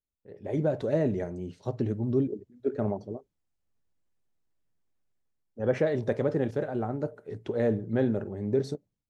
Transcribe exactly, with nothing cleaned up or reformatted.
لعيبه تقال يعني في خط الهجوم، دول الاثنين دول كانوا مع صلاح. يا باشا انت كباتن الفرقه اللي عندك التقال ميلنر وهندرسون